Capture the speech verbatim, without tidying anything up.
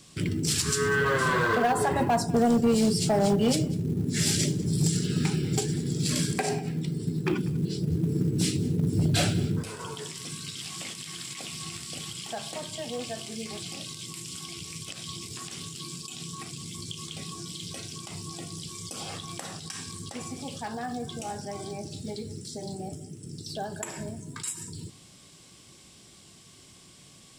थोड़ा सा मैं पाँचफोरन भी यूज करूंगी। चटपट से हो जाती है देखिए। किसी को खाना है तो आ जाइए मेरे किचन में, स्वागत है।